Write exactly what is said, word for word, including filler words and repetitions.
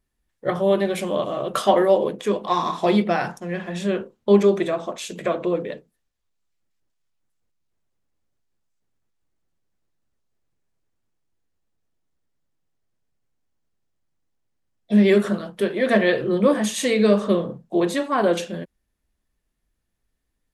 然后那个什么烤肉就啊好一般，感觉还是欧洲比较好吃，比较多一点。嗯，也有可能，对，因为感觉伦敦还是一个很国际化的城